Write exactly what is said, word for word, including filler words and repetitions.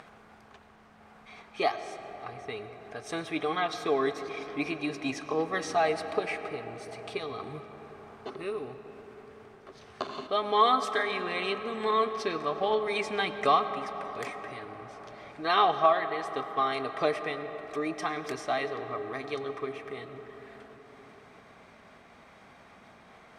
Yes, I think that since we don't have swords, we could use these oversized push pins to kill him. Ooh. The monster, you idiot, the monster. The whole reason I got these push pins. You know how hard it is to find a push pin three times the size of a regular push pin?